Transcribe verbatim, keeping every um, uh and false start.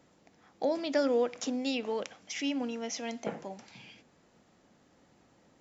Old Middle Road Killiney Road Sri Muneeswaran Temple